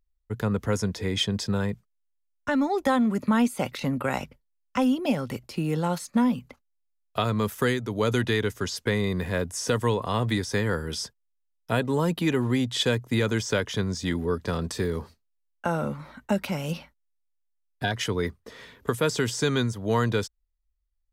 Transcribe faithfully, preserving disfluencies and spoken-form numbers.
Work on the presentation tonight? I'm all done with my section, Greg. I emailed it to you last night. I'm afraid the weather data for Spain had several obvious errors. I'd like you to recheck the other sections you worked on too. Oh, okay. Actually, Professor Simmons warned us